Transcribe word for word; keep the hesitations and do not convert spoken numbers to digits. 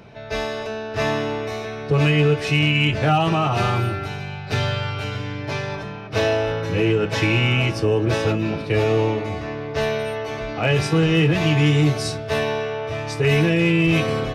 To nejlepší já mám, nejlepší, co kdy jsem chtěl. A jestli není víc stejných